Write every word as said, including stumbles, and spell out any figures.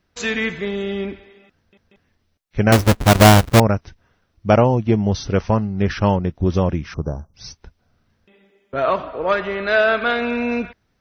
که نزد پروردگارت برای مسرفان نشان گذاری شده است. فاخرجنا من